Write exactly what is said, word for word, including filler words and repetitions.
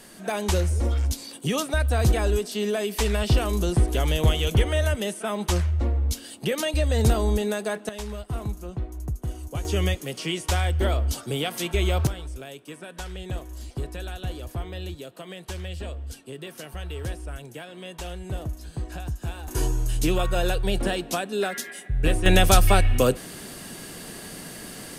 Dangles. You's not a gal with your life in a shambles. Give me one, you give me, let me sample. Give me, give me now, me not got time for ample. Watch you make me three-star girl. Me have to get your points like it's a domino. You tell all of your family you're coming to me show. You're different from the rest and gal me don't know. Ha ha. You a go lock me tight padlock. Blessing never fat but